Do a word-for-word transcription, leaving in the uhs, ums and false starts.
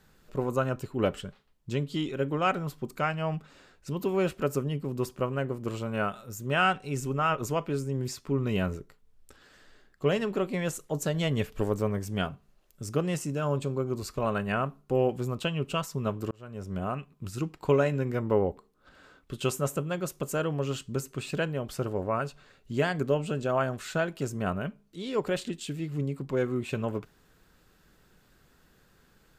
wprowadzania tych ulepszeń. Dzięki regularnym spotkaniom zmotywujesz pracowników do sprawnego wdrożenia zmian i złapiesz z nimi wspólny język. Kolejnym krokiem jest ocenienie wprowadzonych zmian. Zgodnie z ideą ciągłego doskonalenia, po wyznaczeniu czasu na wdrożenie zmian, zrób kolejny Gemba Walk. Podczas następnego spaceru możesz bezpośrednio obserwować, jak dobrze działają wszelkie zmiany i określić, czy w ich wyniku pojawiły się nowe.